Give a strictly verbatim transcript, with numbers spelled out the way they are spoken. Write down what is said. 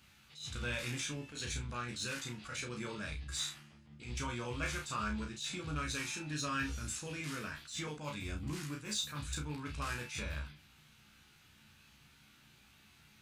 to their initial position by exerting pressure with your legs. Enjoy your leisure time with its humanization design and fully relax your body and move with this comfortable recliner chair.